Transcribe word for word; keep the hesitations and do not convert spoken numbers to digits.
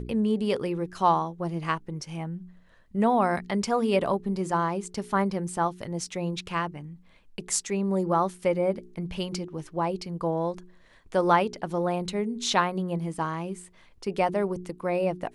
immediately recall what had happened to him, nor until he had opened his eyes to find himself in a strange cabin, extremely well fitted and painted with white and gold, the light of a lantern shining in his eyes, together with the gray of the